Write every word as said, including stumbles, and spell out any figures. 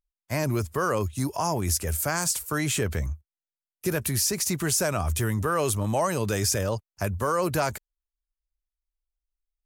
And with Burrow, you always get fast, free shipping. Get up to sixty percent off during Burrow's Memorial Day sale at burrow dot com.